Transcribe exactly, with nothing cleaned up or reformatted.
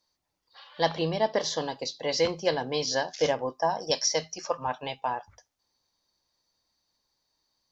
La primera persona que es presenti a la mesa per a votar i accepti formar-ne part.